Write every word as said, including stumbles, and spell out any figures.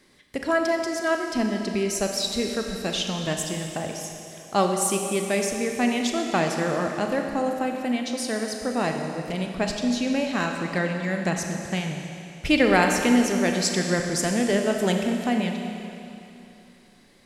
The content is not intended to be a substitute for professional investing advice. Always seek the advice of your financial advisor or other qualified financial service provider with any questions you may have regarding your investment planning. Peter Raskin is a registered representative of Lincoln Financial.